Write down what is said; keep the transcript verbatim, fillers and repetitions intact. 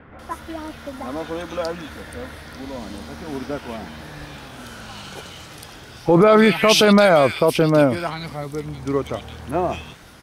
خب ببینید شاطر میاد شاطر میاد نه